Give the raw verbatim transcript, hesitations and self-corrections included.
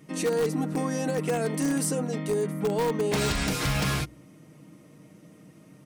Chase my point, I can do something good for me.